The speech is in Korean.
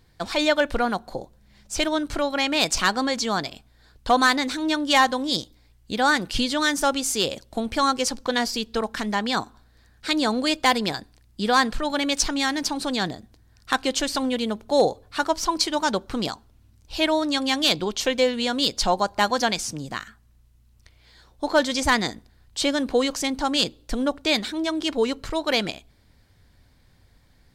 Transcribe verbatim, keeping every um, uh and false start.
활력을 불어넣고 새로운 프로그램에 자금을 지원해 더 많은 학령기 아동이 이러한 귀중한 서비스에 공평하게 접근할 수 있도록 한다며 한 연구에 따르면 이러한 프로그램에 참여하는 청소년은 학교 출석률이 높고 학업 성취도가 높으며 해로운 영향에 노출될 위험이 적었다고 전했습니다. 호컬 주지사는 최근 보육센터 및 등록된 학령기 보육 프로그램에